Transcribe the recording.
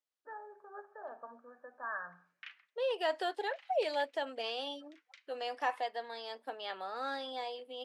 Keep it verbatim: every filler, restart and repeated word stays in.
E com você? Como que você tá? Amiga, tô tranquila também. Tomei um café da manhã com a minha mãe, aí vim